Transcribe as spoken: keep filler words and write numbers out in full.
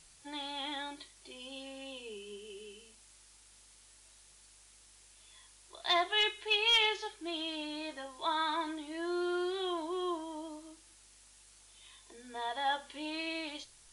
and deep. For every piece of me, the one who, another piece